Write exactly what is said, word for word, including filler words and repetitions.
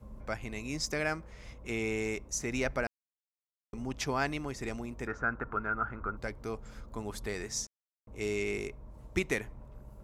página en Instagram. Eh, sería para mucho ánimo y sería muy interesante ponernos en contacto con ustedes. Eh, Peter,